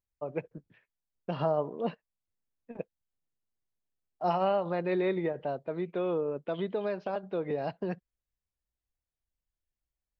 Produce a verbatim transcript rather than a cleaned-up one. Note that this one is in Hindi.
और हाँ। हाँ मैंने ले लिया था, तभी तो तभी तो मैं शांत हो गया।